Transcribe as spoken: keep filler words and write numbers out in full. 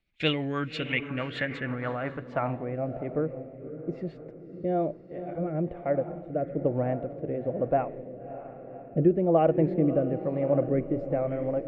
filler words that make no sense in real life but sound great on paper. It's just, you know, I'm tired of it. So that's what the rant of today is all about. I do think a lot of things can be done differently. I want to break this down and I want to